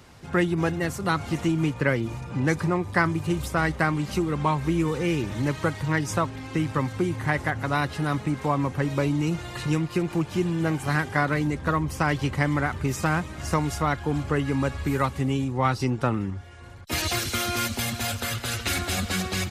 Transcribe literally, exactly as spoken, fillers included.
ប្រិយមិត្តអ្នកស្ដាប់ជាទីមេត្រីនៅក្នុងកម្មវិធីផ្សាយតាមវិទ្យុរបស់ វី អូ เอ នៅព្រឹកថ្ងៃសុក្រទី7ខែកក្កដាឆ្នាំពីរពាន់ម្ភៃបីនេះខ្ញុំជើងពូជីននិងសហការីនៃក្រុមផ្សាយជាខេមរៈភាសាសូមស្វាគមន៍ប្រិយមិត្តពីរដ្ឋធានី Washington